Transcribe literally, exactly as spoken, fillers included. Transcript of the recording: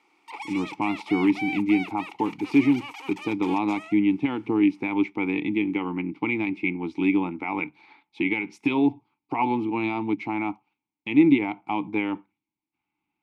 in response to a recent Indian top court decision that said the Ladakh Union Territory established by the Indian government in twenty nineteen was legal and valid. So you got it still problems going on with China and India out there.